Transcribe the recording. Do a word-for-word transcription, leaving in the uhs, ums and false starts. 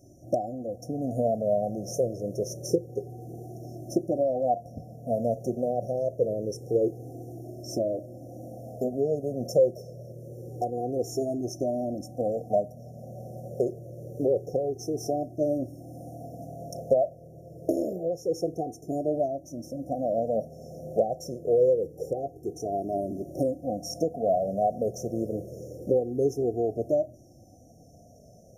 bang their tuning hammer on these things and just chipped it. Chipped it all up, and that did not happen on this plate. So it really didn't take, I mean, I'm going to sand this down and spray it like eight more coats or something. But also sometimes candle wax and some kind of other waxy oil or crap gets on there and the paint won't stick well, and that makes it even more miserable. But that